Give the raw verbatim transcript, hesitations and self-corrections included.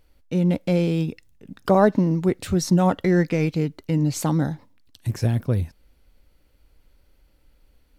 in a garden which was not irrigated in the summer. Exactly.